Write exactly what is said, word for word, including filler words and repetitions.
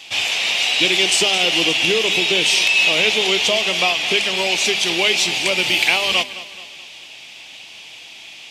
Getting inside with a beautiful dish. Oh, here's what we're talking about in pick and roll situations, whether it be Allen or